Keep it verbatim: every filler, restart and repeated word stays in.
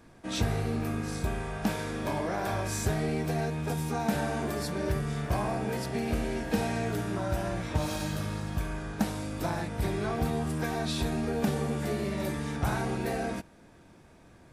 chains, or I'll say that the flowers will always be there in my heart, like an old-fashioned movie, and I will never